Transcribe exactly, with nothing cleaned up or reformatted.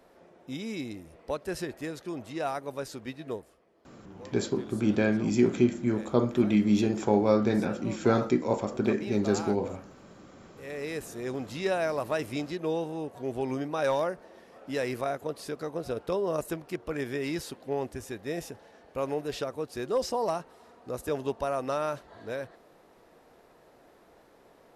E pode ter certeza que um dia a água vai subir de novo. There's work to be done. Is it okay if you come to division for a while, then if you want to take off after that, then just go over? É esse. Um dia ela vai vir de novo com um volume maior e aí vai acontecer o que aconteceu. Então nós temos que prever isso com antecedência para não deixar acontecer. Não só lá. Nós temos do Paraná, né?